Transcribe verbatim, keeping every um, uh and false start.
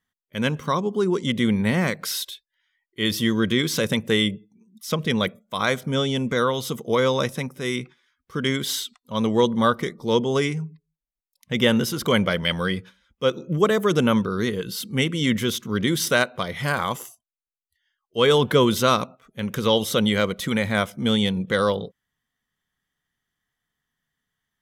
And then probably what you do next is you reduce, I think they, something like five million barrels of oil, I think they produce on the world market globally. Again, this is going by memory, but whatever the number is, maybe you just reduce that by half. Oil goes up, and because all of a sudden you have a two and a half million barrel